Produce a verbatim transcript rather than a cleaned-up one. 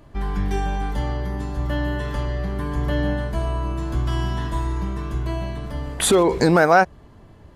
So in my last